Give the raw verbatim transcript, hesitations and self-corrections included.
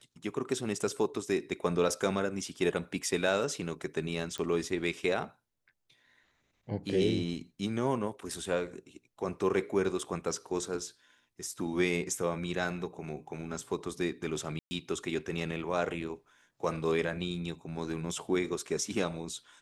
Yo creo que son estas fotos de, de cuando las cámaras ni siquiera eran pixeladas, sino que tenían solo ese V G A. Ok. Y, y no, no, pues o sea, cuántos recuerdos, cuántas cosas estuve, estaba mirando como, como unas fotos de, de los amiguitos que yo tenía en el barrio cuando era niño, como de unos juegos que hacíamos.